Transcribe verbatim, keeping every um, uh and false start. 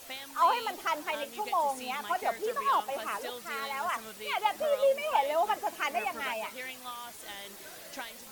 เอาให้มันทันภายในชั่วโมงเนี้ยเพราะเดี๋ยวพี่ต้องออกไปหาลูกค้าแล้วอ่ะเนี่ยเดี๋ยวพี่พี่ไม่เห็นเลยว่ามันจะทันได้ยังไงอ่ะ